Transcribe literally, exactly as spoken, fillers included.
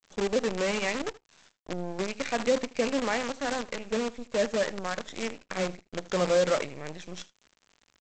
خروجة ما يعني، ويجي حد يقعد يتكلم معايا مثلا الجامعة فيه كذا اللي معرفش ايه، عادي ممكن اغير رأيي، ما عنديش مشكلة.